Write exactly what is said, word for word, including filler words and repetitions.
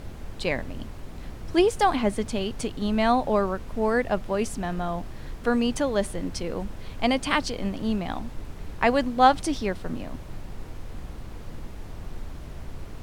Jeremy. Please don't hesitate to email or record a voice memo for me to listen to and attach it in the email. I would love to hear from you.